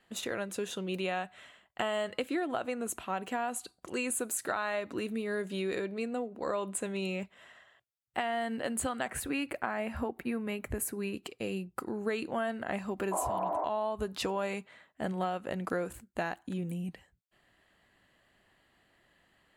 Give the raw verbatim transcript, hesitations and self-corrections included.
share it on social media. And if you're loving this podcast, please subscribe, leave me a review. It would mean the world to me. And until next week, I hope you make this week a great one. I hope it is filled with all the joy and love and growth that you need.